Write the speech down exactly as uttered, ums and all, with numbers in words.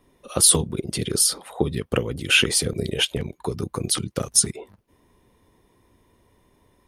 особый интерес в ходе проводившихся в нынешнем году консультаций.